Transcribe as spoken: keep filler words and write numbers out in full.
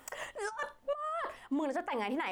เลิศมากมึงจะแต่งงานที่ไหน